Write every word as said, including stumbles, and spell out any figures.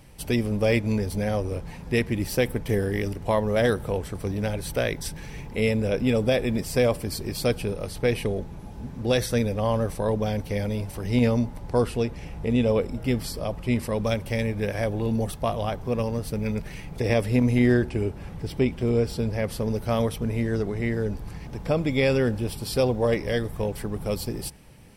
Stephen Vaden is now the Deputy Secretary of the Department of Agriculture for the United States. And, uh, you know, that in itself is, is such a, a special blessing and honor for Obion County, for him personally. And, you know, it gives opportunity for Obion County to have a little more spotlight put on us, and then to have him here to, to speak to us, and have some of the congressmen here that were here, and to come together and just to celebrate agriculture, because it's